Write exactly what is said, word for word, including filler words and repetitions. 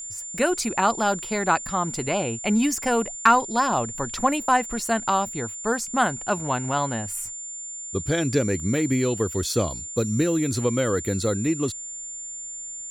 Go to out loud care dot com today and use code OUTLOUD for twenty-five percent off your first month of One Wellness. The pandemic may be over for some, but millions of Americans are needless.